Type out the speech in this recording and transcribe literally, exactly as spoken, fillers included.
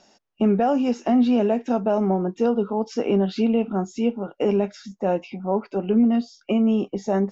In België is Engie Electrabel momenteel de grootste energieleverancier voor elektriciteit, gevolgd door Luminus, Eni, Essent